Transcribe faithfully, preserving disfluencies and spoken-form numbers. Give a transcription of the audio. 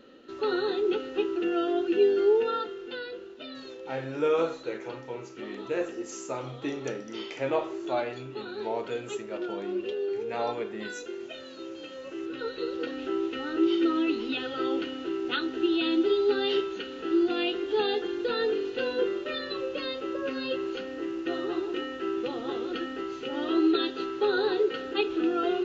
I love the kampung spirit. That is something that you cannot find in modern Singapore nowadays.